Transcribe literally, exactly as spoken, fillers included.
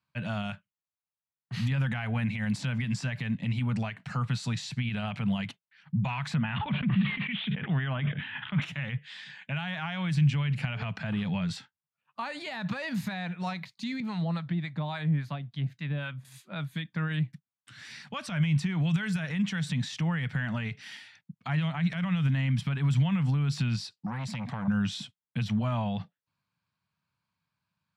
uh, the other guy win here instead of getting second, and he would like purposely speed up and like box him out and do shit where you're like, okay. And I, I always enjoyed kind of how petty it was. Uh, yeah, but in fair, like, do you even want to be the guy who's like gifted a, a victory? Well, that's what I mean too. Well, there's that interesting story apparently. I don't I, I don't know the names, but it was one of Lewis's racing partners as well.